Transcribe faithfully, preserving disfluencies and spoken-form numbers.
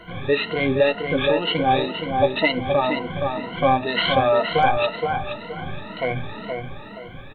This is the finishing I obtained from, from this uh, slash. Okay, okay.